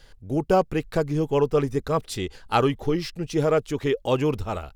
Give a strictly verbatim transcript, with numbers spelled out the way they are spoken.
গোটা প্রেক্ষাগৃহ করতালিতে কাঁপছে আর ওই ক্ষয়িষ্ণু চেহারার চোখে অঝোর ধারা